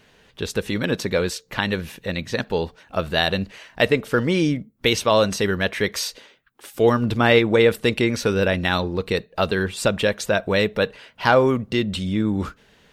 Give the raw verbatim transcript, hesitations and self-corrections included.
just a few minutes ago is kind of an example of that. And I think for me, baseball and sabermetrics formed my way of thinking so that I now look at other subjects that way. But how did you